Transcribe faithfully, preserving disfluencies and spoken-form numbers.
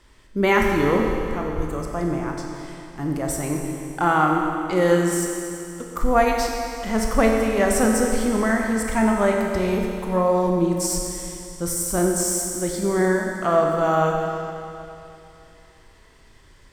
Matthew, probably goes by Matt, I'm guessing, um, is quite, has quite the uh, sense of humor. He's kind of like Dave Grohl meets the sense, the humor of uh,